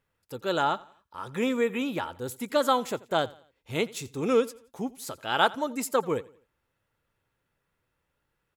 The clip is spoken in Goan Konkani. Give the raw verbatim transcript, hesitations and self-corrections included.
हस्तकला आगळींवेगळीं यादस्तिकां जावंक शकतात हें चिंतूनच खूब सकारात्मक दिसता पळय.